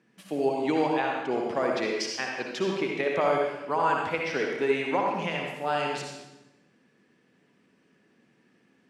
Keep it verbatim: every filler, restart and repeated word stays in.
for your outdoor projects at the Toolkit Depot. Ryan Petrick, the Rockingham Flames